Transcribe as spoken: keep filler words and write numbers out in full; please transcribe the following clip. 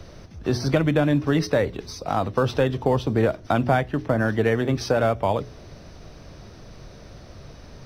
This is going to be done in three stages. Uh, the first stage, of course, will be to unpack your printer, get everything set up, all